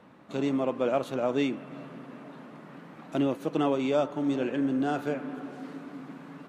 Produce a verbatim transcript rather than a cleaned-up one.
كريم رب العرش العظيم أن يوفقنا وإياكم إلى العلم النافع